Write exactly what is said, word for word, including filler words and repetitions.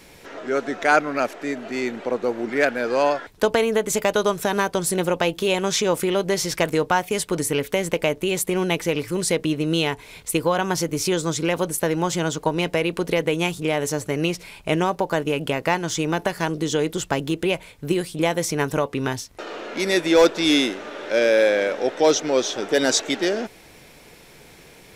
Διότι κάνουν αυτή την πρωτοβουλία εδώ. Το πενήντα τοις εκατό των θανάτων στην Ευρωπαϊκή Ένωση οφείλονται στις καρδιοπάθειες που τις τελευταίες δεκαετίες τείνουν να εξελιχθούν σε επιδημία. Στη χώρα μας ετησίως νοσηλεύονται στα δημόσια νοσοκομεία περίπου τριάντα εννέα χιλιάδες ασθενείς, ενώ από καρδιαγγειακά νοσήματα χάνουν τη ζωή τους παγκύπρια δύο χιλιάδες συνανθρώποι μας. Είναι διότι ε, ο κόσμος δεν ασκείται.